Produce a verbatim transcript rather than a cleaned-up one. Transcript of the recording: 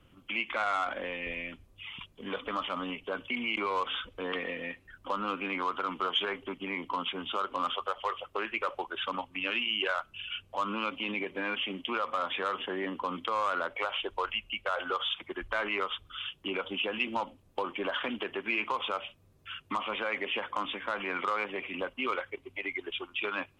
implica eh, los temas administrativos, eh, cuando uno tiene que votar un proyecto y tiene que consensuar con las otras fuerzas políticas porque somos minoría, cuando uno tiene que tener cintura para llevarse bien con toda la clase política, los secretarios y el oficialismo, porque la gente te pide cosas, más allá de que seas concejal y el rol es legislativo, la gente quiere que le soluciones